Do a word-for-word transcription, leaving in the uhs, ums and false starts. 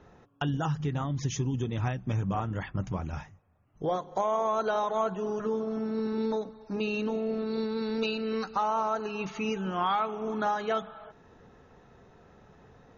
अल्लाह के नाम से शुरू जो निहायत मेहरबान रहमत वाला है। वक़ाल रजुलुन मुमिनुन मिन आलि फिरऔन